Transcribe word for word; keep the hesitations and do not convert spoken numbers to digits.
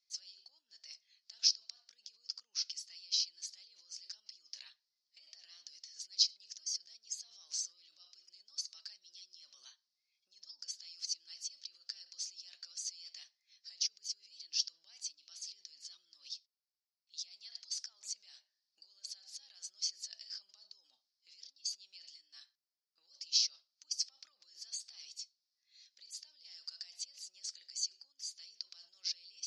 своей комнаты, так что подпрыгивают кружки, стоящие на столе возле компьютера. Это радует, значит, никто сюда не совал свой любопытный нос, пока меня не было. Недолго стою в темноте, привыкая после яркого света. Хочу быть уверен, что батя не последует за мной. «Я не отпускал тебя!» Голос отца разносится эхом по дому. «Вернись немедленно!» «Вот еще! Пусть попробует заставить!» Представляю, как отец несколько секунд стоит у подножия лестницы,